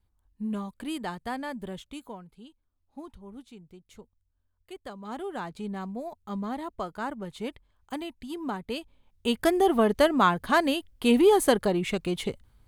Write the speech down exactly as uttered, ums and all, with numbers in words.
નોકરીદાતાના દૃષ્ટિકોણથી, હું થોડું ચિંતિત છું કે તમારું રાજીનામું અમારા પગાર બજેટ અને ટીમ માટે એકંદર વળતર માળખાને કેવી અસર કરી શકે છે.